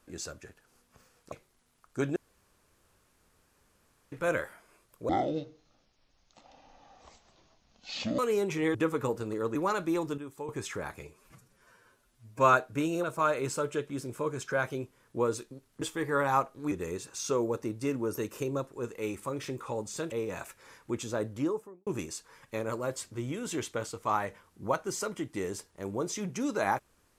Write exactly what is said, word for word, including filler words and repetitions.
your subject. Good news. Better. Well, money engineer difficult in the early. You want to be able to do focus tracking. But being able to identify a subject using focus tracking was just figure out in days. So what they did was they came up with a function called CenterAF, which is ideal for movies, and it lets the user specify what the subject is, and once you do that,